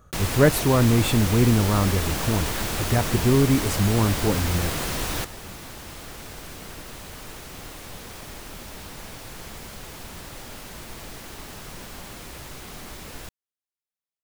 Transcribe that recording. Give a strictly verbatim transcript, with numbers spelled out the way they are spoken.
With threats to our nation waiting around every corner, adaptability is more important than ever.